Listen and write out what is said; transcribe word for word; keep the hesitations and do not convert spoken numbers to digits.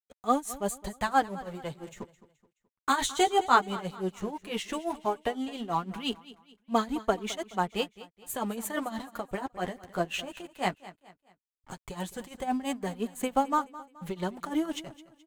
અસ્વસ્થતા અનુભવી રહ્યો છું. આશ્ચર્ય પામી રહ્યો છું કે શું હોટલની લોન્ડ્રી મારી પરિષદ માટે સમયસર મારા કપડાં પરત કરશે કે કેમ. અત્યાર સુધી તેમણે દરેક સેવામાં વિલંબ કર્યો છે.